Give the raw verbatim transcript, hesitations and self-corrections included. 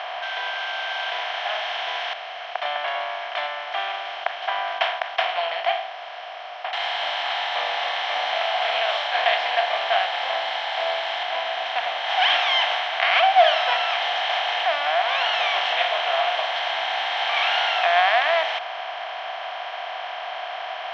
먹는데? 이거 잘 친다 그럼 다 해보자. 아이고 이뻐. 또 지낼 건 줄 아는 거. 아.